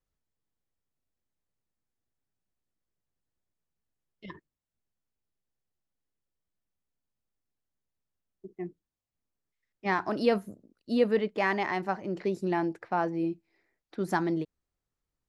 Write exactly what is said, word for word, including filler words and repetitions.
Ja, okay. Ja, und ihr, ihr würdet gerne einfach in Griechenland quasi zusammenleben.